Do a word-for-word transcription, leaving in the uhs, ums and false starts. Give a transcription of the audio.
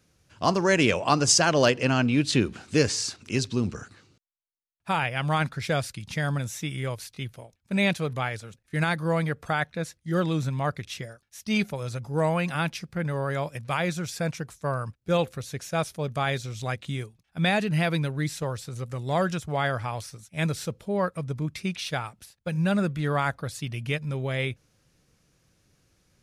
On the radio, on the satellite, and on YouTube, this is Bloomberg. Hi, I'm Ron Kraszewski, Chairman and C E O of Stifel Financial Advisors. If you're not growing your practice, you're losing market share. Stifel is a growing, entrepreneurial, advisor-centric firm built for successful advisors like you. Imagine having the resources of the largest wirehouses and the support of the boutique shops, but none of the bureaucracy to get in the way.